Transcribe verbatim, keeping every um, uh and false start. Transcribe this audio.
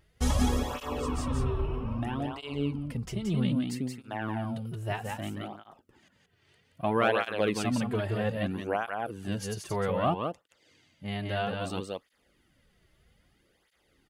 Mounding, continuing to mound that thing up. All right, everybody, so I'm going to go ahead and wrap this tutorial up. And uh, it was a